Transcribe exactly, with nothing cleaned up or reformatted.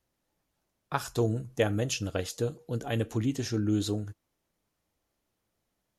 Achtung der Menschenrechte und eine politische Lösung.